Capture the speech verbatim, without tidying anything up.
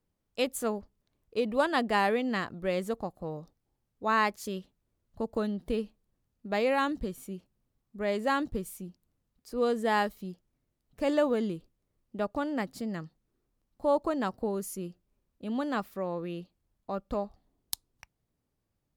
Etew, aduana gari na borɛdze kɔkɔɔ, waakye, kokonte, bayera ampesi, borɛdze ampesi, tuwo zafi, kelewele, dɔkon na kyenam, kooko na koose, emu na frɔwee, ɔtɔ.